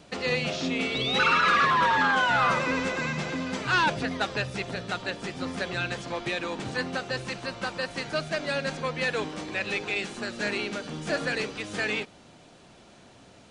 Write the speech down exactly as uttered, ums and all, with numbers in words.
A představte si, představte si, co jsem měl dnes v obědu. Představte si, představte si, co jsem měl dnes v obědu. Knedlíky se zelím, se zelím kyselým.